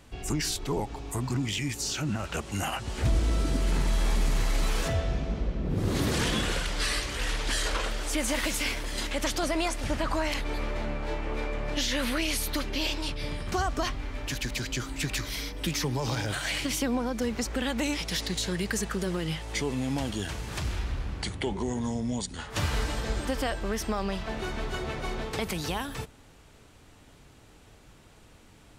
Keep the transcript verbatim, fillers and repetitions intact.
В исток погрузиться надобно. Свет зеркальце, это что за место-то такое? Живые ступени. Папа! Тихо-тихо-тихо-тихо-тихо. Ты что, малая? Совсем молодой, без бороды. Это что, человека заколдовали? Черная магия. Тикток головного мозга. Это вы с мамой. Это я?